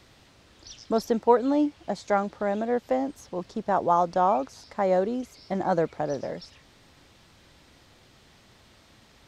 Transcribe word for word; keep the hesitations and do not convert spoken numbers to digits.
Most importantly, a strong perimeter fence will keep out wild dogs, coyotes, and other predators.